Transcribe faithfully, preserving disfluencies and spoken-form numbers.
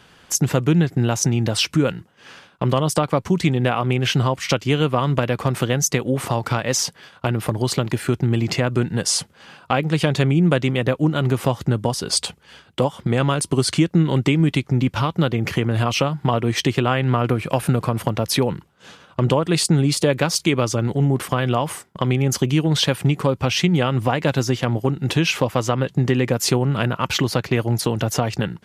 Die Verbündeten lassen ihn das spüren. Am Donnerstag war Putin in der armenischen Hauptstadt Jerewan bei der Konferenz der O V K S, einem von Russland geführten Militärbündnis. Eigentlich ein Termin, bei dem er der unangefochtene Boss ist. Doch mehrmals brüskierten und demütigten die Partner den Kreml-Herrscher, mal durch Sticheleien, mal durch offene Konfrontation. Am deutlichsten ließ der Gastgeber seinen Unmut freien Lauf. Armeniens Regierungschef Nikol Paschinjan weigerte sich am runden Tisch vor versammelten Delegationen eine Abschlusserklärung zu unterzeichnen.